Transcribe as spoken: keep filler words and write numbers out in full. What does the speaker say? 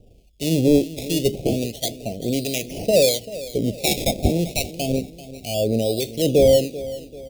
when you see the common checkpoint, we need to make sure that you pass that common checkpoint, uh, you know, with your dog,